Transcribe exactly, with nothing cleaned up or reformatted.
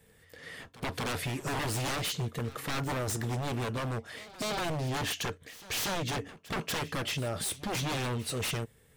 Potrafi rozjaśnić ten kwadrans, gdy nie wiadomo, ile mi jeszcze przyjdzie poczekać na spóźniającą się